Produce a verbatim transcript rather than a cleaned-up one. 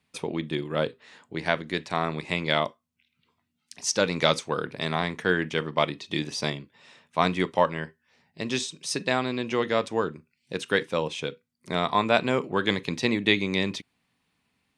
That's what we do, right? We have a good time. We hang out studying God's Word. And I encourage everybody to do the same. Find you a partner and just sit down and enjoy God's Word. It's great fellowship. Uh, on that note, we're going to continue digging into